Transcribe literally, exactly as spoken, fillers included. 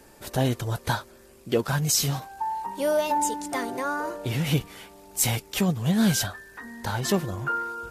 二人で泊まった旅館にしよう。遊園地行きたいな。ゆい、絶叫乗れないじゃん。大丈夫なの？